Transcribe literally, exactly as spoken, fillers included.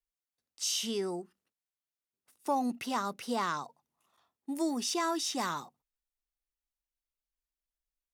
秋，风飘飘，雾潇潇。